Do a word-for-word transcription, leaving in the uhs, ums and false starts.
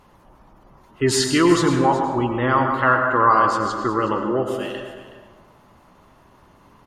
His skills in what we now characterize as guerrilla warfare.